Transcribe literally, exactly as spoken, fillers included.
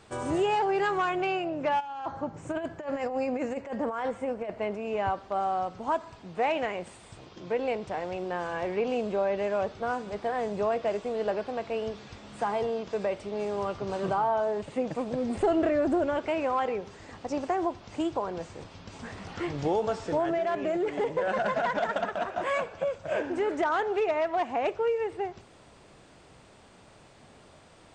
ये हुई ना मॉर्निंग खूबसूरत, मैं कहूँगी म्यूजिक का धमाल इसी को कहते हैं जी। आप uh, बहुत very nice, brilliant, I mean I really enjoyed it. और इतना इतना एंजॉय कर रही थी, मुझे लगा था मैं कहीं साहिल पे बैठी हुई हूँ और कोई मजेदार सी सुन रही हूँ दोनों, और कहीं और ही हूँ। अच्छा ये बताएं वो थी कौन वैसे? वो बस वो मेरा दिल जो जान भी है, वो है कोई वैसे?